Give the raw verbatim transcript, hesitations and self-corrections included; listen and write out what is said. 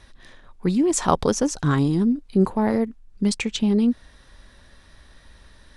"Were you as helpless as I am?" inquired Mister Channing.